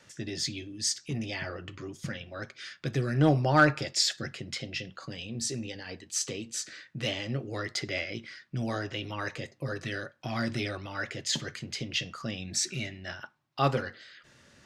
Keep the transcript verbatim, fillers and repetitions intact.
that is used in the Arrow-Debreu framework, but there are no markets for contingent claims in the United States then or today, nor are they market or there are there markets for contingent claims in uh, other